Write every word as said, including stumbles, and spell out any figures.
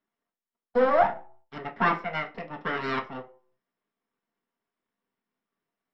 And the person acting the pineapple.